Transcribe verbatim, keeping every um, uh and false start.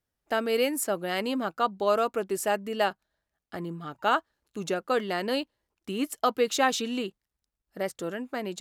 आतांमेरेन सगळ्यांनी म्हाका बरो प्रतिसाद दिला आनी म्हाका तुज्याकडल्यानय तीच अपेक्षा आशिल्ली. Restaurant manager